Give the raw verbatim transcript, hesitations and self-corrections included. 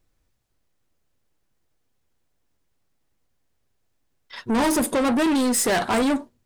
Nossa, ficou uma delícia. Aí eu